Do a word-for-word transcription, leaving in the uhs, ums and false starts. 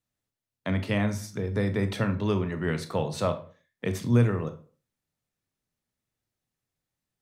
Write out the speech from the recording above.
And the cans, they, they, they turn blue when your beer is cold. So it's literally